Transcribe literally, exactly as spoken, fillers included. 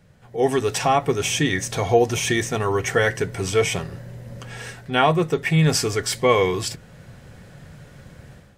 over the top of the sheath to hold the sheath in a retracted position. Now that the penis is exposed,